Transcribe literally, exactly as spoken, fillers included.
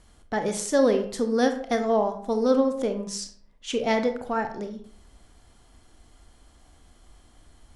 But it's silly to live at all for little things, she added quietly.